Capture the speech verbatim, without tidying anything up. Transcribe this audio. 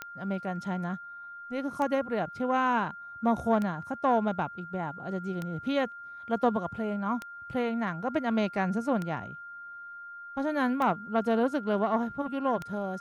อเมริกันใช้นะนี่ก็ข้อได้เปรียบที่ว่าบางคนอ่ะเขาโตมาแบบอีกแบบอาจจะดีกว่านี้พี่เราโตมากับเพลงเนาะเพลงหนังก็เป็นอเมริกันซะส่วนใหญ่เพราะฉะนั้นแบบเราจะรู้สึกเลยว่าโอ้ยพวกยุโรปเธอ